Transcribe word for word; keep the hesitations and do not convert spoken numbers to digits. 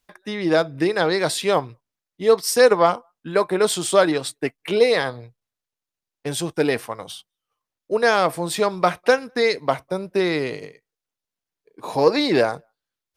actividad de navegación y observa lo que los usuarios teclean en sus teléfonos. Una función bastante, bastante jodida,